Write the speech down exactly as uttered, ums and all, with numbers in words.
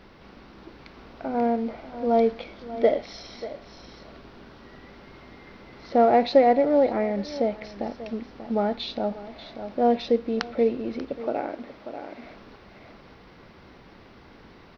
on like this. So actually I didn't really iron six that much, so it'll actually be pretty easy to put on.